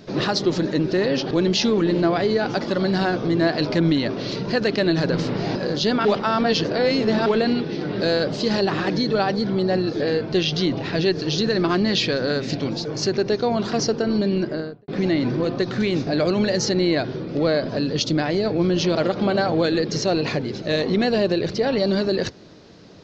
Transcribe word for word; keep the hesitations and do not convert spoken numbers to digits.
نحصلوا في الإنتاج ونمشيو للنوعية أكثر منها من الكمية. هذا كان الهدف. جامعة أعمش أيضا أولا فيها العديد والعديد من التجديد، حاجات جديدة اللي ما عندناش في تونس. ستتكون خاصة من تكوينين، هو تكوين العلوم الإنسانية والاجتماعية، ومن جهة الرقمنة والاتصال الحديث. لماذا هذا الاختيار؟ لأن هذا الاختيار